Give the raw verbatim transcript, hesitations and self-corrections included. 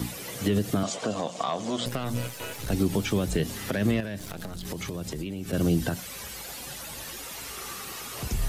devätnásteho augusta, tak ju počúvate v premiére. Ak nás počúvate v iný termín, tak